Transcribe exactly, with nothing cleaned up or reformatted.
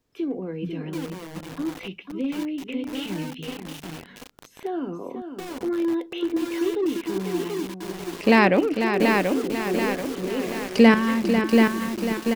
Don't worry, darling. I'll take very good care of you. So, why not keep me company for a while? Claro, claro, claro, claro, claro, claro, claro, claro.